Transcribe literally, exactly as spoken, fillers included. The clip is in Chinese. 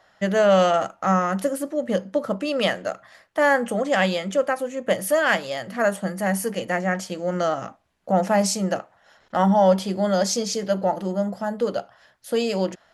觉得啊、这个是不可不可避免的。但总体而言，就大数据本身而言，它的存在是给大家提供了广泛性的，然后提供了信息的广度跟宽度的。所以我。